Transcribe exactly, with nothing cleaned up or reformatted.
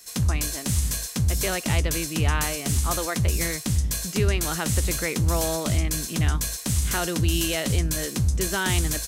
point. And I feel like I W B I and all the work that you're doing will have such a great role in, you know, how do we uh, in the design and the